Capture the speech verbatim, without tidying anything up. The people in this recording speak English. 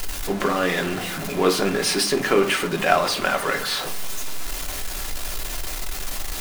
O'Brien was an assistant coach for the Dallas Mavericks.